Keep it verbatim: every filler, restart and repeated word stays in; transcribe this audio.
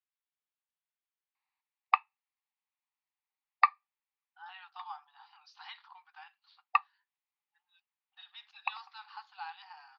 ايوه طبعا. مستحيل تكون بتاعتنا. البيتزا دي اصلا حصل عليها